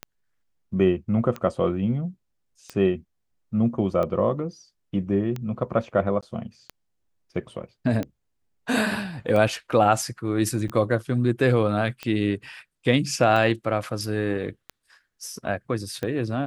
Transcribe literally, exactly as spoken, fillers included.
B, nunca ficar sozinho. C, nunca usar drogas. E D, nunca praticar relações sexuais. Eu acho clássico isso de qualquer filme de terror, né? Que quem sai para fazer é, coisas feias, né?